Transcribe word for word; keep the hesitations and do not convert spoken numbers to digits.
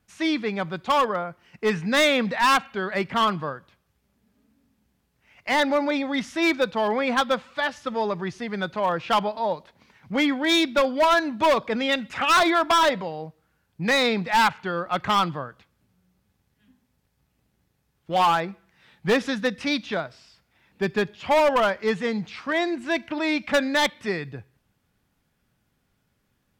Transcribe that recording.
receiving of the Torah is named after a convert. And when we receive the Torah, when we have the festival of receiving the Torah, Shavuot, we read the one book in the entire Bible named after a convert. Why? This is to teach us that the Torah is intrinsically connected